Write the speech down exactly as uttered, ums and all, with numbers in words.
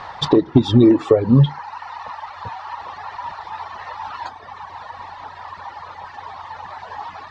his new friend.